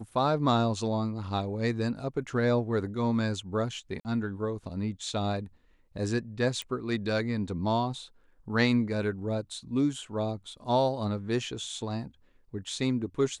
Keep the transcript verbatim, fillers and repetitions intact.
five miles along the highway, then up a trail where the Gomez brushed the undergrowth on each side as it desperately dug into moss, rain-gutted ruts, loose rocks, all on a vicious slant which seemed to push